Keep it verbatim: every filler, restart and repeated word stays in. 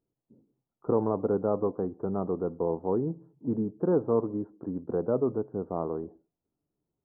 Krom la bredado kaj tenado de bovoj, ili tre zorgis pri bredado de ĉevaloj.